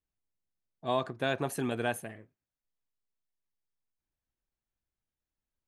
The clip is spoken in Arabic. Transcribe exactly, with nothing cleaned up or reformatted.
اه، كنت بتاعت نفس المدرسة يعني.